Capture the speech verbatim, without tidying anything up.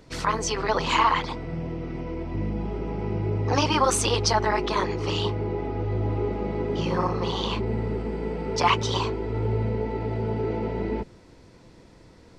Friends you really had. Maybe we'll see each other again, V. You, me, Jackie.